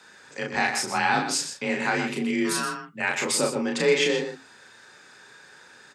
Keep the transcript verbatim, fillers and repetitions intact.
Impacts Labs and how you can use natural supplementation